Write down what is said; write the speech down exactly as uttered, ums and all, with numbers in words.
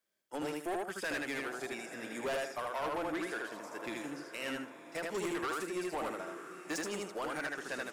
Only four percent of universities in the U S are R one research institutions, and Temple University is one of them. This means one hundred percent of